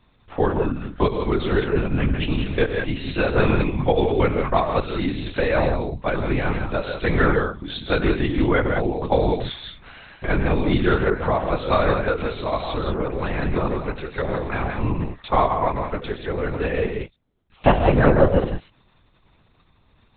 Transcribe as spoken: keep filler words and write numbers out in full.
Portland Bozer in nineteen fifty-seven, When Prophecies Fail by Leon Festinger, who studied the U F O cults, and the leader had prophesied that the saucer would land on a particular mountain top on a particular day. Festinger wrote this